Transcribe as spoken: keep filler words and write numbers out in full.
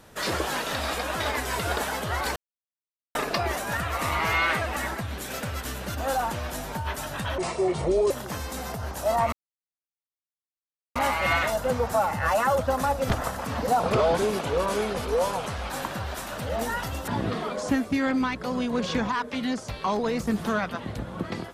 Ayaw sa máquina. Cynthia and Michael, we wish you happiness always and forever.